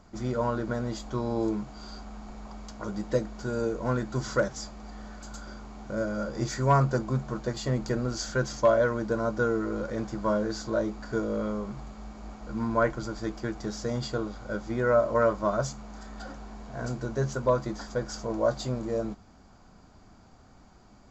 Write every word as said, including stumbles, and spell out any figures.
we only managed to detect uh, only two threats. Uh, if you want a good protection, you can use Threatfire with another uh, antivirus like uh, Microsoft Security Essentials, Avira or Avast, and uh, that's about it. Thanks for watching, and